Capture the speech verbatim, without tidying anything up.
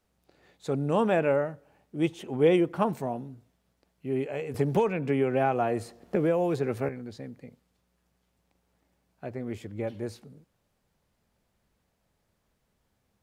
So no matter which where you come from, you, it's important to you realize that we're always referring to the same thing. I think we should get this